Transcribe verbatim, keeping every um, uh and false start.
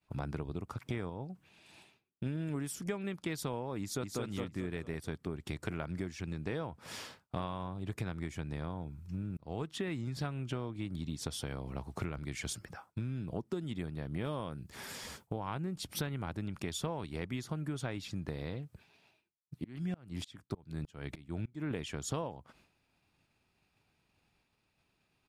만들어 보도록 할게요. 음, 우리 수경님께서 있었던, 있었던 일들에 대해서 또 이렇게 글을 남겨주셨는데요. 어, 이렇게 남겨주셨네요. 음, 어제 인상적인 일이 있었어요. 라고 글을 남겨주셨습니다. 음, 어떤 일이었냐면, 어, 아는 집사님 아드님께서 예비 선교사이신데, 일면 일식도 없는 저에게 용기를 내셔서,